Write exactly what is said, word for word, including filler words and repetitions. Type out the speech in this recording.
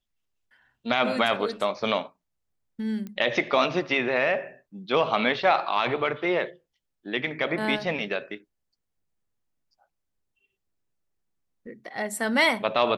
मैं पूछ मैं पूछता पूछ। हूँ, सुनो। हम्म। ऐसी कौन सी चीज है जो हमेशा आगे बढ़ती है लेकिन कभी पीछे हाँ। नहीं जाती? समय। बताओ